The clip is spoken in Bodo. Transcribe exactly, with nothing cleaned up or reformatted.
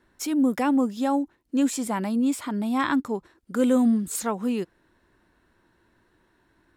मोनसे मोगा-मोगियाव नेवसिजानायनि साननाया आंखौ गोलोमस्रावहोयो।